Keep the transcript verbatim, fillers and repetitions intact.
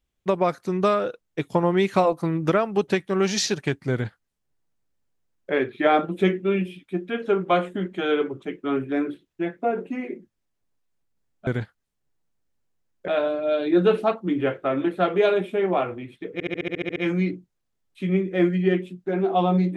da baktığında ekonomiyi kalkındıran bu teknoloji şirketleri. Evet, yani bu teknoloji şirketleri tabii başka ülkelere bu teknolojilerini satacaklar ki e, ya da satmayacaklar. Mesela bir ara şey vardı işte, evi Çin'in Nvidia çiplerini alamayacak.